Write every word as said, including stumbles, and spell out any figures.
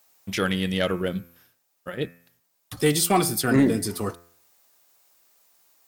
Journey in the Outer Rim, right? They just wanted to turn mm. it into Torchlight.